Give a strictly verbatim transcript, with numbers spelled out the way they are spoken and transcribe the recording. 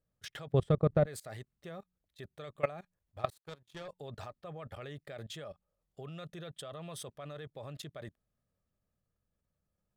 ପୃଷ୍ଠପୋଷକତାରେ ସାହିତ୍ୟ, ଚିତ୍ରକଳା, ଭାସ୍କର୍ଯ୍ୟ ଓ ଧାତବ ଢଳେଇ କାର୍ଯ୍ୟ ଉନ୍ନତିର ଚରମ ସୋପାନରେ ପହଞ୍ଚି ପାରି ।